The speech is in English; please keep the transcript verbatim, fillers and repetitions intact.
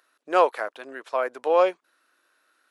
"No, Captain," replied the boy.